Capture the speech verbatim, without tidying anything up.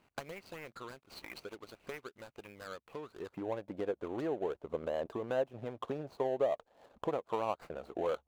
I may say in parentheses that it was a favorite method in Mariposa if you wanted to get at the real worth of a man to imagine him clean sold up, put up for auction as it were.